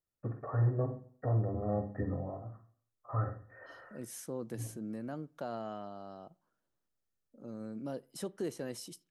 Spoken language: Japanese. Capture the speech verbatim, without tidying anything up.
ちょっと大変だったんだなっていうのは、はい。えそうでうん、すね。なんか、うん、まあ、ショックでしたね。し